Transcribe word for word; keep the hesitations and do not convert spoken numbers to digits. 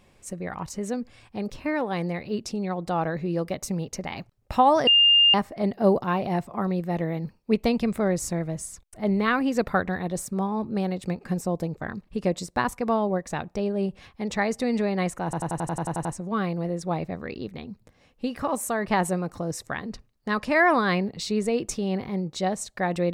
severe autism, and Caroline, their eighteen-year-old daughter, who you'll get to meet today. Paul is F and O I F Army veteran. We thank him for his service. And now he's a partner at a small management consulting firm. He coaches basketball, works out daily, and tries to enjoy a nice glass of wine with his wife every evening. He calls sarcasm a close friend. Now, Caroline, she's eighteen and just graduated